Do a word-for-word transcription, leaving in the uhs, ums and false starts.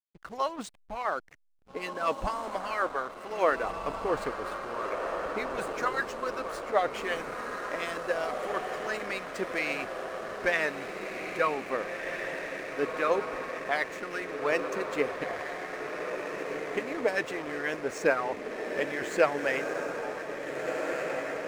closed park in uh, Palm Harbor, Florida. Of course it was Florida. He was charged with obstruction and uh, for claiming to be Ben Dover. The dope actually went to jail. Can you imagine you're in the cell and your cellmate